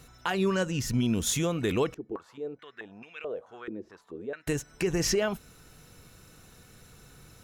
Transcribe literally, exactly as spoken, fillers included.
Hay una disminución del ocho por ciento del número de jóvenes estudiantes que desean